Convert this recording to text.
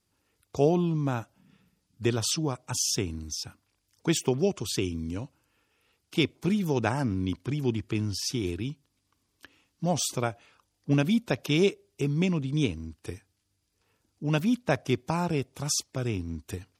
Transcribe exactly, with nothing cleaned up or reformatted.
colma della sua assenza, questo vuoto segno che, privo d'anni, privo di pensieri, mostra una vita che è meno di niente, una vita che pare trasparente.